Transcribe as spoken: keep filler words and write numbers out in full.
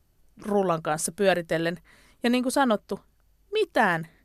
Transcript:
rullan kanssa pyöritellen. Ja niin kuin sanottu, mitään